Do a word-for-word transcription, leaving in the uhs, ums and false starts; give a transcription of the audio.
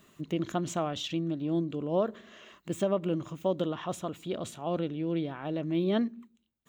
مئتين وخمسة وعشرين مليون دولار بسبب الانخفاض اللي حصل في أسعار اليوريا عالميا.